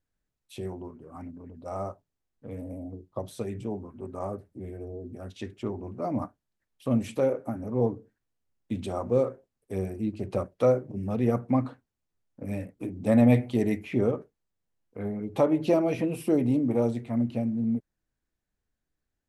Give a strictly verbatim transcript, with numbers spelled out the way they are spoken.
şey olurdu. Hani böyle daha e, kapsayıcı olurdu, daha e, gerçekçi olurdu ama sonuçta hani rol icabı e, ilk etapta bunları yapmak, e, denemek gerekiyor. E, tabii ki ama şunu söyleyeyim birazcık hani kendimi